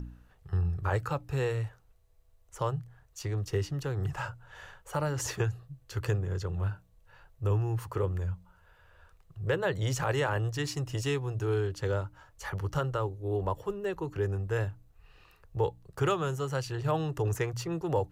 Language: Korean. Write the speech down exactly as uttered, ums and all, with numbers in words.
음, 마이크 앞에 선 지금 제 심정입니다. 사라졌으면 좋겠네요. 정말 너무 부끄럽네요. 맨날 이 자리에 앉으신 디제이분들 제가 잘 못한다고 막 혼내고 그랬는데 뭐 그러면서 사실 형, 동생, 친구 먹,